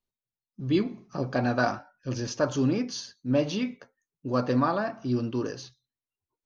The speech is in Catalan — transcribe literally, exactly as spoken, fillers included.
Viu al Canadà, els Estats Units, Mèxic, Guatemala i Hondures.